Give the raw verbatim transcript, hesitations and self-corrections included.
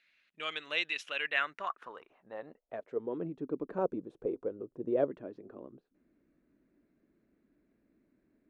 Norman laid this letter down thoughtfully. Then, after a moment, he took up a copy of his paper and looked through the advertising columns.